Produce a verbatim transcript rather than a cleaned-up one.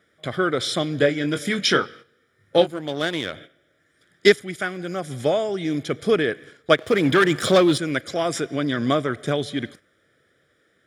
to hurt us someday in the future, over millennia. If we found enough volume to put it, like putting dirty clothes in the closet when your mother tells you to